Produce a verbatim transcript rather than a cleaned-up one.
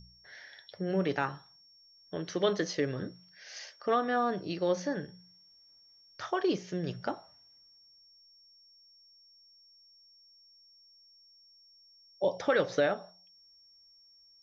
동물이다. 그럼 두 번째 질문. 그러면 이것은 털이 있습니까? 어, 털이 없어요?